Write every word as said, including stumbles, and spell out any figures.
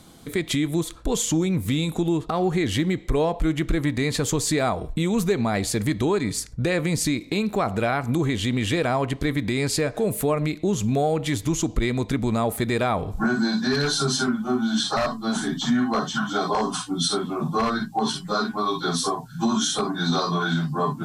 efetivos possuem vínculo ao regime próprio de previdência social e os demais servidores devem se enquadrar no regime geral de previdência conforme os moldes do Supremo Tribunal Federal. Previdência, servidores do Estado do efetivo, artigo dezenove, disposição introdutória e possibilidade de manutenção do estabilizado no regime próprio